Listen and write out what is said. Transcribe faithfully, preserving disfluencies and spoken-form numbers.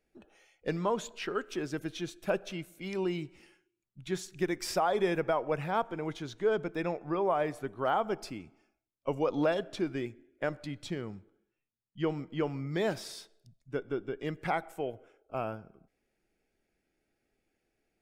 In most churches, if it's just touchy-feely, just get excited about what happened, which is good, but they don't realize the gravity of what led to the empty tomb, you'll, you'll miss the, the, the impactful uh,